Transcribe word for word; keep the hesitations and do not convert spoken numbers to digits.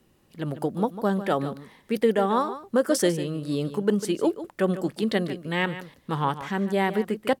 là một cột mốc quan trọng, vì từ đó mới có sự hiện diện của binh sĩ Úc trong cuộc chiến tranh Việt Nam mà họ tham gia với tư cách